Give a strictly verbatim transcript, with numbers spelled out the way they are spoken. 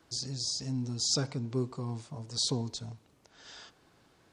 This is in the second book of, of the Psalter.